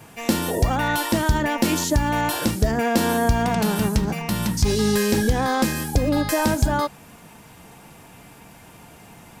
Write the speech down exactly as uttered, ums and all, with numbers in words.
fechada. Tinha um casal